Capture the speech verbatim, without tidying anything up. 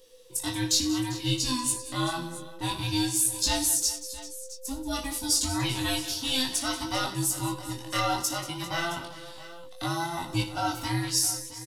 It's under two hundred pages, um, and it is just it's a wonderful story, and I can't talk about this book without talking about uh, the author's